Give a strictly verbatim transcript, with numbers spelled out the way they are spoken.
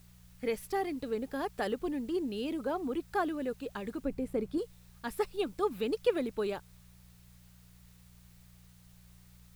Restaurant వెనుక తలుపు నుండి నేరుగా మురిక్కాలువలోకి అడుగుపెట్టేసరికి అసహ్యంతో వెనక్కి వెళ్ళిపోయా.